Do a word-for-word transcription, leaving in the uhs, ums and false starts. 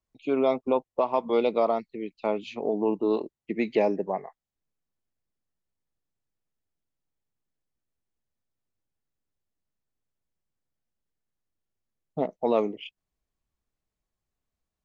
Jürgen Klopp daha böyle garanti bir tercih olurdu gibi geldi bana. Hı, olabilir.